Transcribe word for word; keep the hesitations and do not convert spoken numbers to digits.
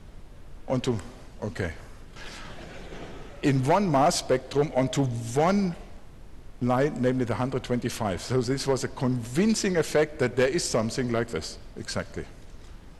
onto, okay, in one mass spectrum onto one line, namely the one hundred twenty-five. So this was a convincing effect that there is something like this, exactly.